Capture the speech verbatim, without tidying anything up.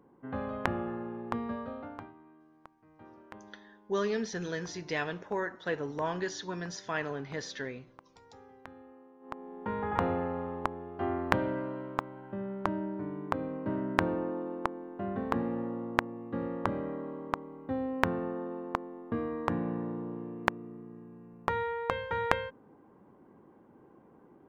Williams and Lindsay Davenport play the longest women's final in history.